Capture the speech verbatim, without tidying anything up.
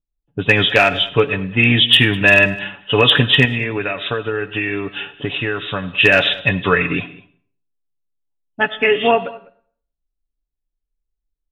the things God has put in these two men. So let's continue without further ado to hear from Jeff and Brady. That's good. Well,